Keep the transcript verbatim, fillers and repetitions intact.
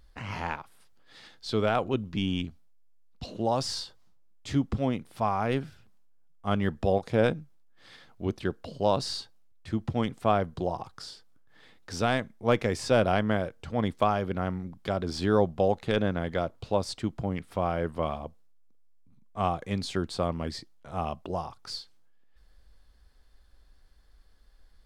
half. So that would be plus two point five on your bulkhead with your plus two point five blocks. Because I, like I said, I'm at twenty-five and I'm got a zero bulkhead and I got plus two point five uh, uh, inserts on my uh, blocks.